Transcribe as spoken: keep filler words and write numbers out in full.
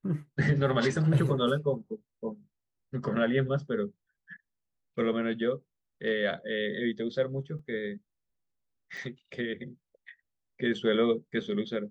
Normalizan mucho cuando hablan con, con, con, con alguien más, pero por lo menos yo eh, eh, evité usar muchos que, que, que suelo, que suelo usar.